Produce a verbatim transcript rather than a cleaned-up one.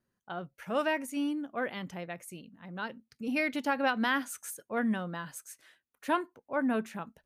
of pro-vaccine or anti-vaccine. I'm not here to talk about masks or no masks, Trump or no Trump.